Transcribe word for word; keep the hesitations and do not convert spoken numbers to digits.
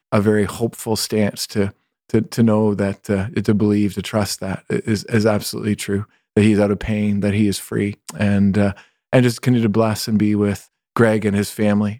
a very hopeful stance to to to know that, uh, to believe, to trust that is is absolutely true. That he's out of pain, that he is free, and uh, and just continue to bless and be with Greg and his family